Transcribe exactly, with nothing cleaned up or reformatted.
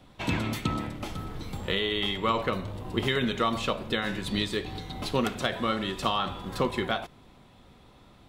Hey, welcome. We're here in the drum shop at Derringer's Music. Just wanted to take a moment of your time and talk to you about